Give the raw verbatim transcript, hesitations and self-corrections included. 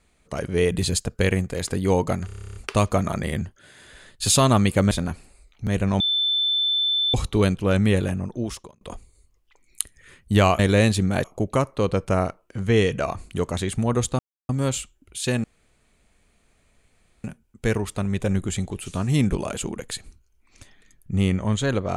tai veedisestä perinteistä joogan takana, niin se sana, mikä meidän on johtuen tulee mieleen, on uskonto. Ja meille ensimmäisenä, kun katsoo tätä Vedaa, joka siis muodostaa myös sen perustan, mitä nykyisin kutsutaan hindulaisuudeksi, niin on selvää,